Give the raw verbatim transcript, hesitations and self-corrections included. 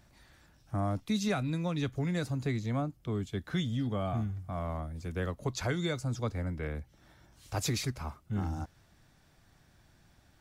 어, 뛰지 않는 건 이제 본인의 선택이지만 또 이제 그 이유가 음. 어, 이제 내가 곧 자유계약 선수가 되는데 다치기 싫다. 음. 아.